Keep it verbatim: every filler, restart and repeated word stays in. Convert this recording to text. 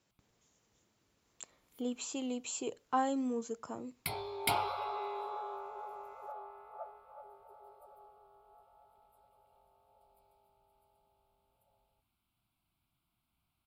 липси липси ай музыка